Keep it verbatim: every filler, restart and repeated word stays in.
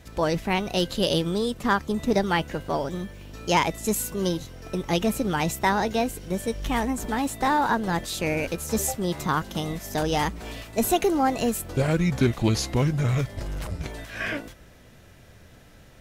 boyfriend, aka me talking to the microphone. Yeah, it's just me. In, I guess in my style, I guess. Does it count as my style? I'm not sure. It's just me talking. So yeah. The second one is Daddy Dickless by Nat.